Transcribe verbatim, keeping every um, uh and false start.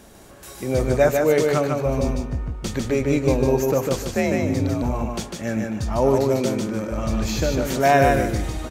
You know, because that's where it comes from, the big ego and low self-esteem, you know. Um, and I always learned to um, shun the flattery.